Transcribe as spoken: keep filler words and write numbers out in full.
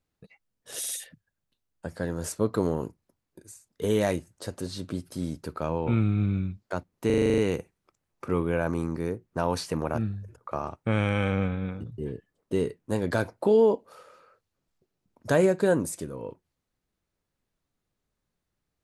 わかります。僕も エーアイ、チャット ジーピーティー とかうをん。使って、プログラミング直してもらったりうん。とかうしてん。て、で、なんか学校、大学なんですけど、